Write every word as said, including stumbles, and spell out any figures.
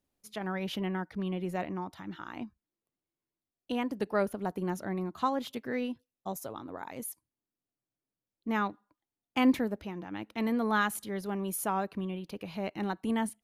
generation in our communities at an all-time high. And the growth of Latinas earning a college degree, also on the rise. Now, enter the pandemic. And in the last years when we saw the community take a hit and Latinas